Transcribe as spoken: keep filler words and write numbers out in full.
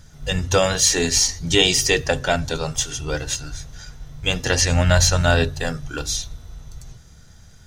Entonces Jay-Z canta con sus versos, mientras en una zona de templos